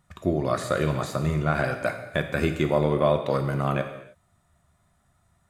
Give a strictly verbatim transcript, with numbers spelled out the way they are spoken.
kuuluessa ilmassa niin läheltä, että hiki valui valtoimenaan ja